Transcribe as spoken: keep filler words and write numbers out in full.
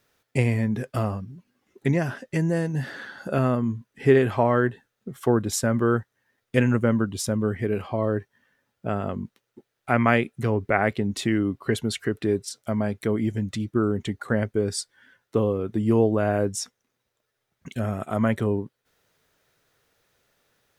And um and yeah, and then um hit it hard for December. In November, December, hit it hard. Um I might go back into Christmas cryptids. I might go even deeper into Krampus, the the Yule Lads. Uh, I might go